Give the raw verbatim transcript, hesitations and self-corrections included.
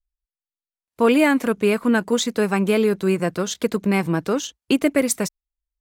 Πολλοί άνθρωποι έχουν ακούσει το Ευαγγέλιο του ύδατος και του πνεύματος, είτε περιστασιακά